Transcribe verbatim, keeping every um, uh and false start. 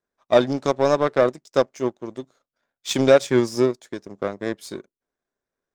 Albüm kapağına bakardık, kitapçı okurduk. Şimdi her şey hızlı tüketim kanka hepsi.